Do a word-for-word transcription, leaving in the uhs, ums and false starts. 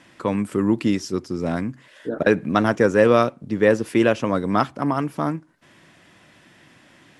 kommen für Rookies sozusagen. Ja. Weil man hat ja selber diverse Fehler schon mal gemacht am Anfang.